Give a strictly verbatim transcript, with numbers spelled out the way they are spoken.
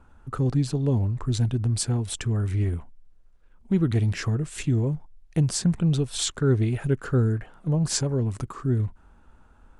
difficulties alone presented themselves to our view. We were getting short of fuel, and symptoms of scurvy had occurred among several of the crew.